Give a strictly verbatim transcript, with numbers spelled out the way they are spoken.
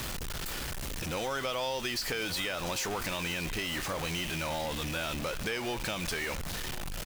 And don't worry about all these codes yet. Unless you're working on the N P, you probably need to know all of them then, but they will come to you.